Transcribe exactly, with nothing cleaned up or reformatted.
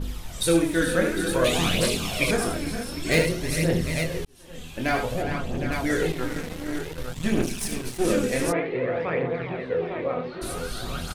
So if you're grateful for a life, because of you, and this thing, and now behold, we are doing good and right and right.